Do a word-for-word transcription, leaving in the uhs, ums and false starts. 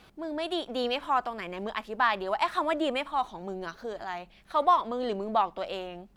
มึงไม่ดีดีไม่พอตรงไหนไหนมึงอธิบายดีว่าไอ้คำว่าดีไม่พอของมึงอะคืออะไรเขาบอกมึงหรือมึงบอกตัวเอง